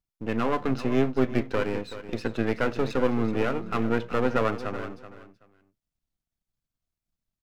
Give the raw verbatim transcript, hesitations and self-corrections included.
De nou aconseguí vuit victòries i s'adjudicà el seu segon mundial amb dues proves d'avançament.